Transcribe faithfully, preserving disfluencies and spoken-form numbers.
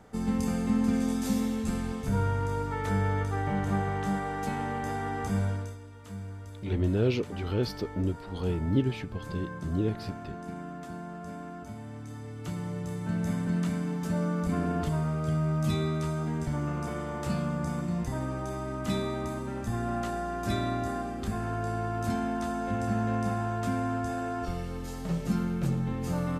Les ménages, du reste, ne pourraient ni le supporter, ni l'accepter.